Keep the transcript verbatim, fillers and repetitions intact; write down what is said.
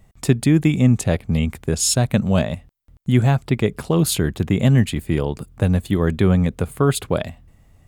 To do the in technique this second way, you have to get closer to the energy field than if you are doing it the first way.